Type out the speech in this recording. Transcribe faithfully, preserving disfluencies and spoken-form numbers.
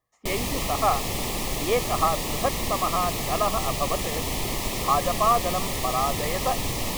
यैः सह एकः बृहत्तमः दलः अभवत् भाजपादलं पराजयत।